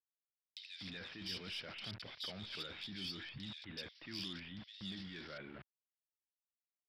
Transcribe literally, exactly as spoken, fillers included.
Il a fait des recherches importantes sur la philosophie et la théologie médiévale.